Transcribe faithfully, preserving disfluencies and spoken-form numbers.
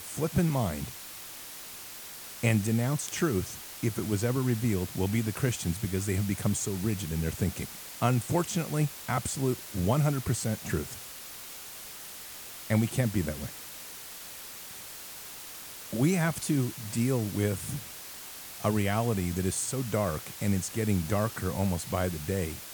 flippant mind and denounce truth if it was ever revealed will be the Christians, because they have become so rigid in their thinking. Unfortunately, absolute one hundred percent truth. And we can't be that way. We have to deal with a reality that is so dark, and it's getting darker almost by the day,